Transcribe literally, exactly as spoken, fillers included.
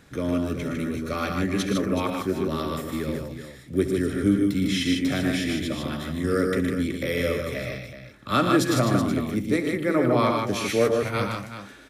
go on the journey with God. You're just going to walk through the lava field with your hoopty shoe, tennis shoes on, and you're going to be A-okay. I'm just telling you, if you think you're going to walk the short path